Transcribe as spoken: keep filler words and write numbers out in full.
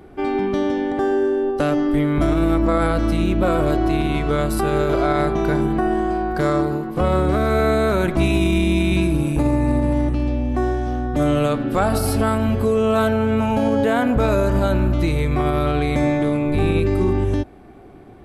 Tapi mengapa tiba-tiba seakan kau pergi, melepas rangkulanmu dan berhenti melindungiku.